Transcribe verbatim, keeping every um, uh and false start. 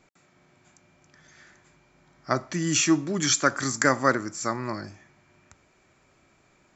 а ты еще будешь так разговаривать со мной